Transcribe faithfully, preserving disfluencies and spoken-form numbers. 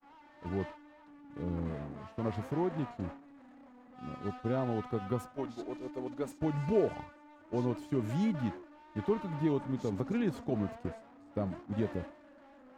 Вот, что наши сродники, вот прямо вот как Господь, вот это вот Господь Бог, Он вот все видит, не только где вот мы там закрылись в комнатке, там где-то,